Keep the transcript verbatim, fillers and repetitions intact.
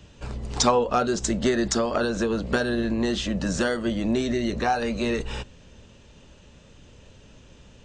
Told others to get it, told others it was better than this, you deserve it, you need it, you gotta get it.